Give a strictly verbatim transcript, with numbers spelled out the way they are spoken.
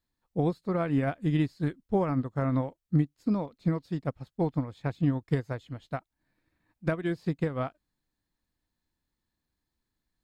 オーストラリア、イギリス、ポーランドからのみっつの血のついたパスポートの写真を掲載しました。ダブリューシーケー は